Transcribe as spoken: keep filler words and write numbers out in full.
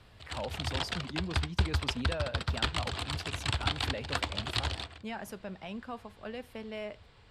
kaufen. Sonst noch irgendwas Wichtiges, was jeder Kärntner auch umsetzen kann, vielleicht auch einfach? Ja, also beim Einkauf auf alle Fälle